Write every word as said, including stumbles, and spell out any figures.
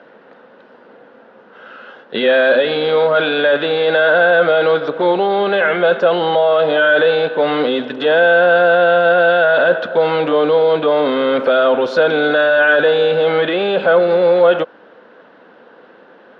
يا أيها الذين آمنوا اذكروا نعمة الله عليكم إذ جاءتكم جنود فأرسلنا عليهم ريحا وجنودا